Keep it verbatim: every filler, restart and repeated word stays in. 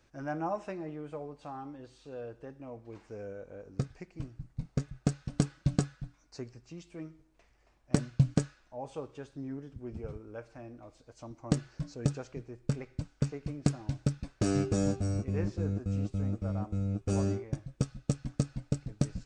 And then another thing I use all the time is uh, dead note with uh, uh, the picking. Take the G string and also just mute it with your left hand at some point, so you just get the click, clicking sound. It is uh, the G string that I'm playing here. Get this.